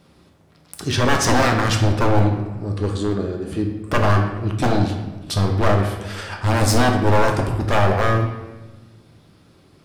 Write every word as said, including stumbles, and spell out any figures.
اشارات صراحه معاش منطوي ما تواخذونا يعني في طبعا الكل صار بيعرف على زيادة برواتب القطاع العام